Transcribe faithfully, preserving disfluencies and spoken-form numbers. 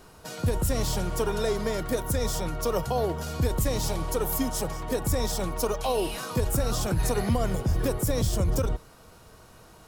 Pay attention to the layman, pay attention to the whole, pay attention to the future, pay attention to the old, pay attention to the money, pay attention to the